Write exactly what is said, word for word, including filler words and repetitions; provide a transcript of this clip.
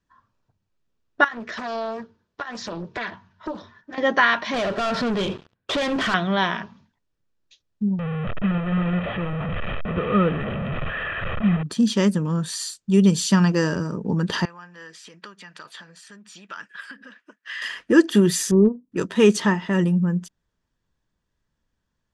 半颗半熟蛋，嚯，那个搭配我告诉你，天堂啦！嗯嗯嗯，我都饿了。嗯，听起来怎么是有点像那个我们台湾的咸豆浆早餐升级版，有主食，有配菜，还有灵魂